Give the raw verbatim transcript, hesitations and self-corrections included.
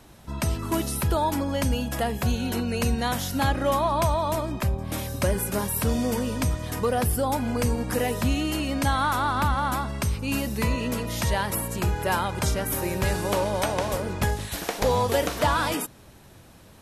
Хоч стомлений та вільний наш народ, без вас сумуєм, бо разом ми Україна, єдині в щасті та в часи негод. Повертайся.